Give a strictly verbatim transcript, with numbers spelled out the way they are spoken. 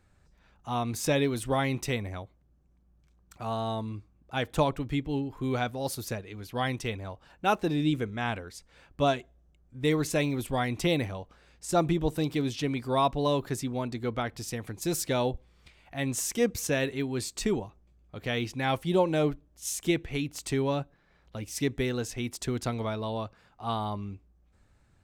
um, said it was Ryan Tannehill. Um, I've talked with people who have also said it was Ryan Tannehill. Not that it even matters, but they were saying it was Ryan Tannehill. Some people think it was Jimmy Garoppolo because he wanted to go back to San Francisco. And Skip said it was Tua. Okay, now if you don't know, Skip hates Tua. Like Skip Bayless hates Tua Tagovailoa. Um,